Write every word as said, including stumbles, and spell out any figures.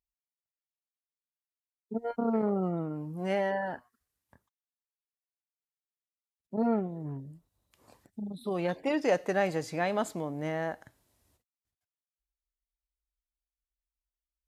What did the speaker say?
うーん、ね。うん。そうそう、やってるとやってないじゃ違いますもんね。